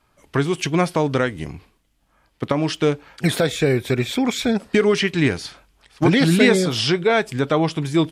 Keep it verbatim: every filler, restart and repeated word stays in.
производство чугуна стало дорогим, потому что... Истощаются ресурсы. В первую очередь лес. Вот лес, лес сжигать для того, чтобы сделать